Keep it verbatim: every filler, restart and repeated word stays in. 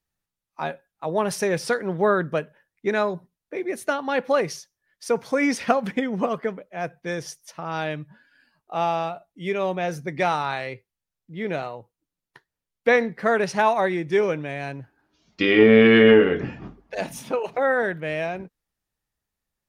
I, I want to say a certain word, but you know, maybe it's not my place. So please help me welcome at this time. Uh, you know him as the guy, you know, Ben Curtis. How are you doing, man? Dude. That's the word, man.